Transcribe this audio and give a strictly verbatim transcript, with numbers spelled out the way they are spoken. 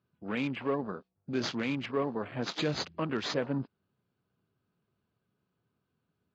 Range Rover. This Range Rover has just under seven